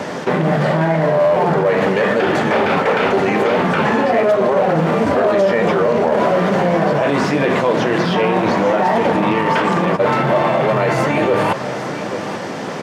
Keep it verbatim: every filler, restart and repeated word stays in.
Uh, the right commitment to believe in and change the world, or at least change your own world. How do you see the culture has changed in the last fifty years? Uh, when I see the